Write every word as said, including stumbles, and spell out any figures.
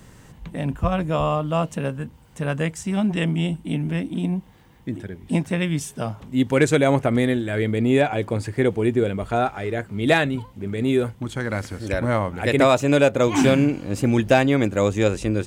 encarga la tra- traducción de mi inve- in- entrevista. entrevista. Y por eso le damos también la bienvenida al consejero político de la Embajada, Airaj Milani. Bienvenido. Muchas gracias. Claro. Muy amable. Aquí estaba haciendo la traducción en simultáneo mientras vos ibas haciendo